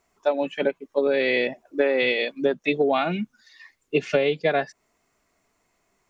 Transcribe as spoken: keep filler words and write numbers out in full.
gusta mucho el equipo de, de, de Tijuana y Faker.